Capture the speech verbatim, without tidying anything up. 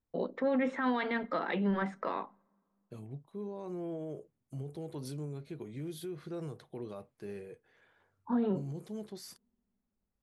お、トールさんは何かありますか？いや、僕はあの、もともと自分が結構優柔不断なところがあって、はい。もともと